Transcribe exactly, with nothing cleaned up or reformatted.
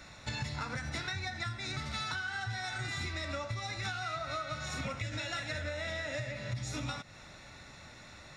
Habrá que me lleve a mí, a ver si me loco yo, porque me la llevé su mamá.